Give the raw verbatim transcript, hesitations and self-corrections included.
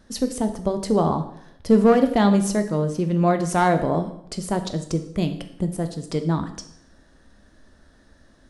were acceptable to all. To avoid a family circle is even more desirable to such as did think than such as did not.